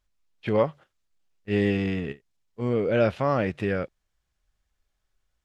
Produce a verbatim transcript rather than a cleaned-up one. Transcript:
tu vois. Et euh, à la fin, elle était, euh,